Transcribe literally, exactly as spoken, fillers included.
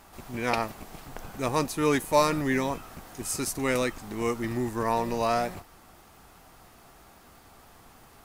Yeah, the hunt's really fun. We don't, it's just the way I like to do it. We move around a lot.